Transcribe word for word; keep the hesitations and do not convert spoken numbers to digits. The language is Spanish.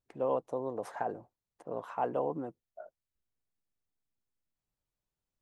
Luego todos los Halo. Todo Halo me...